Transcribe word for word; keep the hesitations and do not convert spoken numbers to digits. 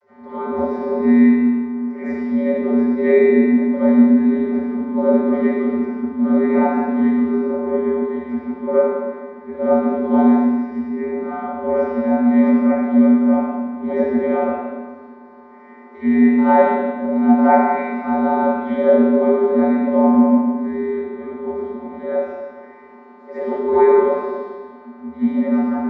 Esos pueblos indígenas